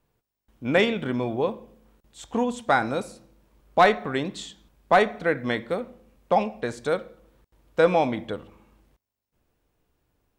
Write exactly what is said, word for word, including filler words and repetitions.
nail remover, screw spanners, pipe wrench, pipe thread maker, tongue tester, thermometer.